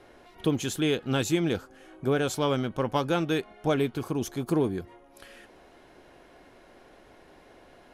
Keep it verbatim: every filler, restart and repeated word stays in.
в том числе на землях, говоря словами пропаганды, политых русской кровью.